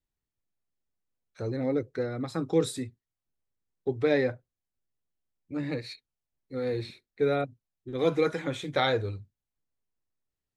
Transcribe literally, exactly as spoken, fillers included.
خليني اقول لك آه، مثلا كرسي، كوبايه. ماشي. ماشي كده. لغايه دلوقتي احنا ماشيين تعادل.